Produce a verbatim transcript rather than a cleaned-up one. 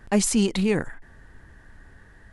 I see it here.